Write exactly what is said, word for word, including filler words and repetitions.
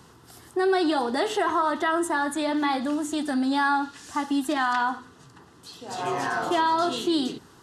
那么有的时候张小姐买东西怎么样？她比较挑剔。